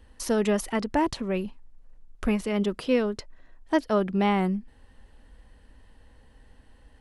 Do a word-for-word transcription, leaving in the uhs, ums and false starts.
Soldiers at the battery. Prince Andrew killed that old man.